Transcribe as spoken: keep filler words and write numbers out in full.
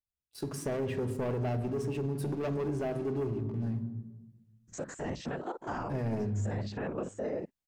Succession, Euphoria da vida, seja muito sobre glamorizar a vida do rico, né? Succession é total. É. Succession é você